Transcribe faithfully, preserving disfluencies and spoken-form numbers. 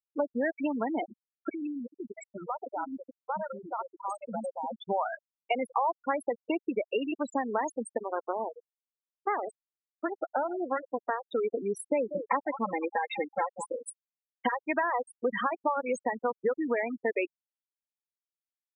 Like European women. What do you mean? Love it. Love it. Stop talking about it as more. And it's all priced at fifty to eighty percent less than similar brands. Plus, Prince only works with factories that use safe and ethical manufacturing practices. Pack your bags with high-quality essentials you'll be wearing for vacation.